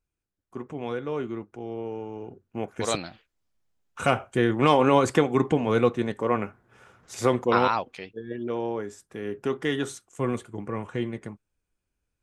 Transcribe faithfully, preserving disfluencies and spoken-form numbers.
Grupo Modelo y Grupo Moctezuma. Corona. Ajá, que no, no, es que Grupo Modelo tiene Corona. O sea, son Corona, Ah, ok. Modelo, este, creo que ellos fueron los que compraron Heineken.